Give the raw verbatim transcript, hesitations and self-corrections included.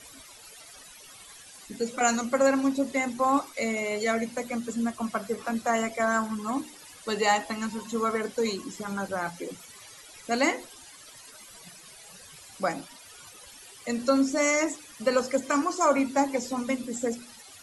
Entonces, para no perder mucho tiempo, eh, ya ahorita que empiecen a compartir pantalla cada uno, pues ya tengan su archivo abierto y, y sea más rápido. ¿Sale? Bueno, entonces, de los que estamos ahorita, que son veintiséis